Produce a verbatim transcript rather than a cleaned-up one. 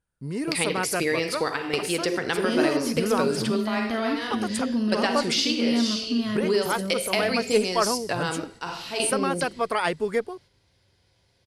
kind of experience where I might be a different number, but I was exposed to a five growing up. But that's who she is. Will, everything is um, a heightened